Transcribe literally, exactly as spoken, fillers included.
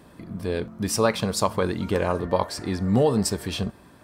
The, the selection of software that you get out of the box is more than sufficient.